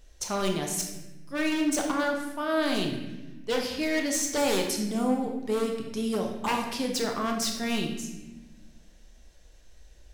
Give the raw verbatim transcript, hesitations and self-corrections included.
telling us greens are fine. They're here to stay. It's no big deal. All kids are on screens.